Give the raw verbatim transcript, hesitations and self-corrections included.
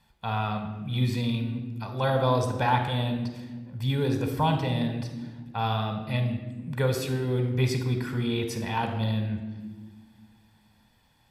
um, using Laravel as the back end, Vue as the front end, um, and goes through and basically creates an admin